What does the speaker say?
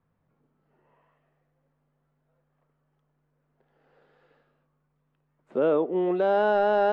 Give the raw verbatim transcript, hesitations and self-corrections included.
فأولئك